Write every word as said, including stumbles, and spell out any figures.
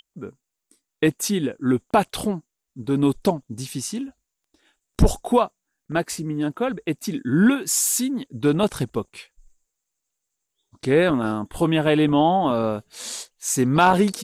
est-il le patron de nos temps difficiles? Pourquoi Maximilien Kolbe est-il le signe de notre époque? Ok, on a un premier élément, euh, c'est Marie qui